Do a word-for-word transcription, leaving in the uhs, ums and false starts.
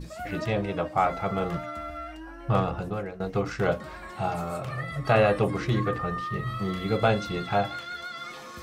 是建立的话，他们呃很多人呢都是呃大家都不是一个团体，你一个班级他